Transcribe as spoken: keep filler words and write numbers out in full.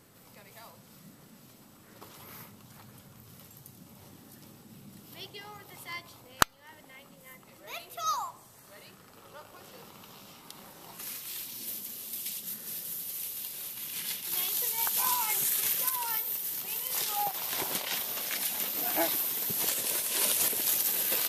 It's gotta go. Make it over this edge, man. You have a ninety-nine. Okay, ready? Mitchell! Ready? I'm not pushing. Nathan, it's on! It's on! Lean into it!